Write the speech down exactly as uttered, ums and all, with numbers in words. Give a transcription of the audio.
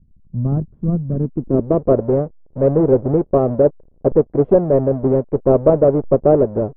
ਮਾਰਕਸਵਾਦ ਬਾਰੇ ਕਿਤਾਬਾਂ ਪੜ੍ਹਦਿਆਂ ਮੈਨੂੰ ਰਜਨੀ ਪਾਮਦੱਤ ਅਤੇ ਕ੍ਰਿਸ਼ਨ ਮੈਨਨ ਦੀਆਂ ਕਿਤਾਬਾਂ ਦਾ ਵੀ ਪਤਾ ਲੱਗਾ।